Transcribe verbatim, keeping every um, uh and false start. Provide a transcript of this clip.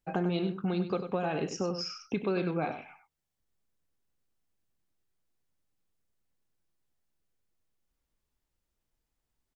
también como incorporar esos tipos de lugar.